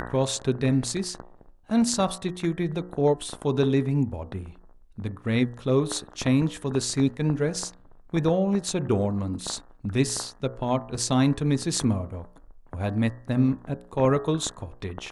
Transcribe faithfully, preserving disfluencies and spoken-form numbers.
crossed to Dempsey's and substituted the corpse for the living body. The grave clothes changed for the silken dress with all its adornments, this the part assigned to Missus Murdoch, who had met them at Coracle's cottage.